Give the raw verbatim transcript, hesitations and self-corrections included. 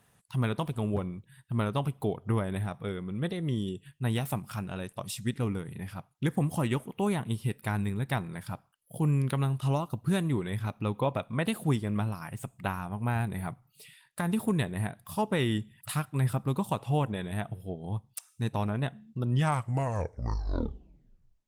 ทำไมเราต้องไปกังวลทำไมเราต้องไปโกรธด้วยนะครับเออมันไม่ได้มีนัยสำคัญอะไรต่อชีวิตเราเลยนะครับหรือผมขอยกตัวอย่างอีกเหตุการณ์หนึ่งแล้วกันนะครับคุณกำลังทะเลาะกับเพื่อนอยู่นะครับแล้วก็แบบไม่ได้คุยกันมาหลายสัปดาห์มากๆนะครับการที่คุณเนี่ยนะฮะเข้าไปทักนะครับแล้วก็ขอโทษเนี่ยนะฮะโอ้โหในตอนนั้นเนี่ยมันยากมากนะครับ